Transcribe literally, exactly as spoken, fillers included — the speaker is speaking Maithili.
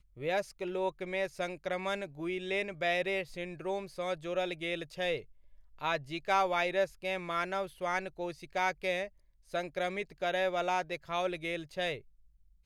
वयस्क लोकमे सङ्क्रमण गुइलेन बैरे सिन्ड्रोम सँ जोड़ल गेल छै आ जिका वायरसकेँ मानव श्वान कोशिकाकेँ सङ्क्रमित करयवला देखाओल गेल छै।